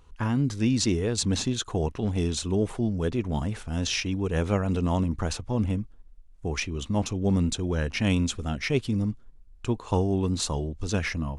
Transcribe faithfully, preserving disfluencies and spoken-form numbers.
And these years Missus Caudle, his lawful wedded wife, as she would ever and anon impress upon him, for she was not a woman to wear chains without shaking them, took whole and sole possession of.